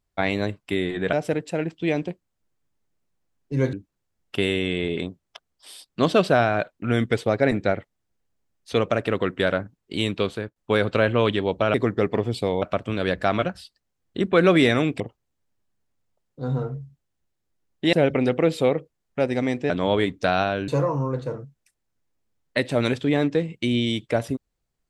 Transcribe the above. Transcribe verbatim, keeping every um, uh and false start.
vaina que de hacer echar al estudiante, Y lo, que, no sé, o sea, lo empezó a calentar solo para que lo golpeara. Y entonces, pues otra vez lo llevó para que golpeó al profesor, aparte donde había cámaras, y pues lo vieron. ajá. Y al prender el profesor, prácticamente la novia y ¿Le tal, echaron o no le echaron? echaron al estudiante y casi